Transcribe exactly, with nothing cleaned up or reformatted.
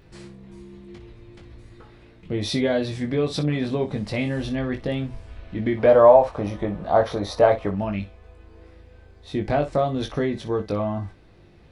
But you see, guys, if you build some of these little containers and everything, you'd be better off because you could actually stack your money. See, a Pathfounders crate's worth uh